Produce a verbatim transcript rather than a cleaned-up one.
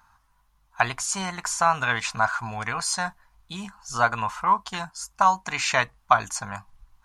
Алексей Александрович нахмурился и, загнув руки, стал трещать пальцами.